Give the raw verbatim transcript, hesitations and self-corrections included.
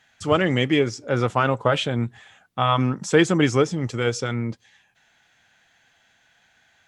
was wondering, maybe as, as a final question, um, say somebody's listening to this and